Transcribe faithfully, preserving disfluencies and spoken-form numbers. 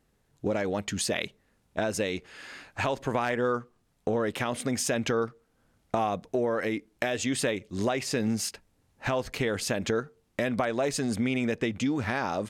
what I want to say as a health provider or a counseling center uh, or a, as you say, licensed healthcare center. And by licensed, meaning that they do have